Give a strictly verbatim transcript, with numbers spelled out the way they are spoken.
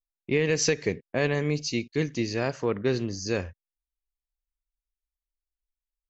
يا لساكن أنا مي تيكل تيزعف ورقاز نزاه.